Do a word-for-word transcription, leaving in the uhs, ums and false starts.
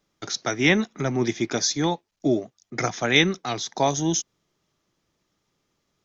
Expedient la modificació u, referent als cossos